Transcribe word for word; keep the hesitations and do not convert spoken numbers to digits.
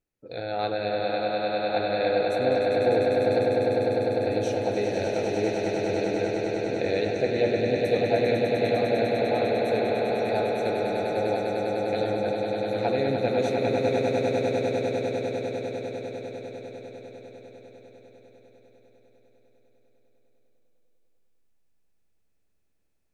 آه، على على أثناء الخطاب يشرح عليها أولويات آه، يحتاج يعمل نوتس ولا حاجة ممكن يقعد يكتب على الواتساب يبعت لي على الواتساب الكلام ده. حاليا أنت ماشي على